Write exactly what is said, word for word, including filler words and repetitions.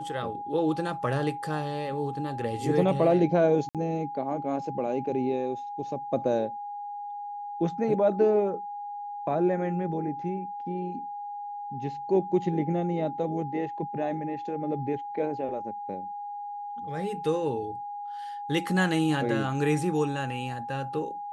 सोच रहा हूँ, वो उतना पढ़ा लिखा है, वो उतना ग्रेजुएट उतना पढ़ा है। लिखा है, उसने कहाँ कहाँ से पढ़ाई करी है उसको सब पता है। उसने ये बात पार्लियामेंट में बोली थी कि जिसको कुछ लिखना नहीं आता वो देश को प्राइम मिनिस्टर मतलब देश को कैसे चला सकता है। वही तो, लिखना नहीं आता, वही। अंग्रेजी बोलना नहीं आता, तो